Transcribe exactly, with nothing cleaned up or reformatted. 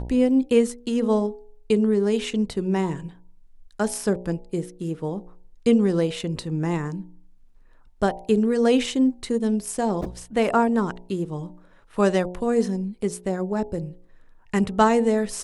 scorpion is evil in relation to man. A serpent is evil in relation to man. But in relation to themselves they are not evil, for their poison is their weapon, and by their